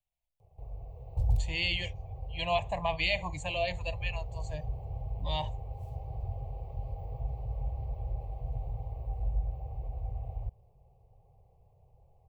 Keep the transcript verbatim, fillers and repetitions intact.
Sí, y y uno va a estar más viejo, quizás lo va a disfrutar menos, entonces. Ah,